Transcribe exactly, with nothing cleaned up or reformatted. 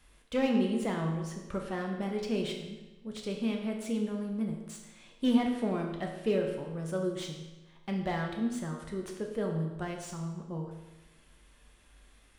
During these hours of profound meditation, which to him had seemed only minutes, he had formed a fearful resolution, and bound himself to its fulfillment by a solemn oath.